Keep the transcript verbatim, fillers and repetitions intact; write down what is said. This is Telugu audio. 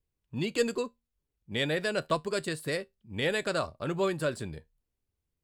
నీకెందుకు? నేనేదైనా తప్పుగా చేస్తే నేనే కదా అనుభవించాల్సింది.